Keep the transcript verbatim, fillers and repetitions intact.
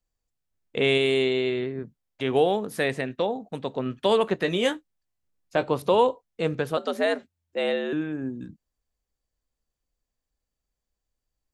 Eh, llegó, se sentó junto con todo lo que tenía, se acostó, empezó a toser. Él